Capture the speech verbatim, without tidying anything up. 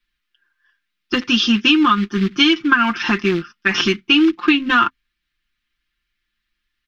Dydy hi ddim ond yn dydd Mawrth heddiw, felly dim cwyno.